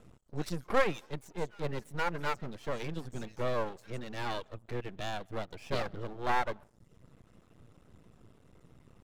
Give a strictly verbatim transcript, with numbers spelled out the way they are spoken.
which is great. It's it, and it's not a knock on the show. Angels are going to go in and out of good and bad throughout the show. Yeah. There's a lot of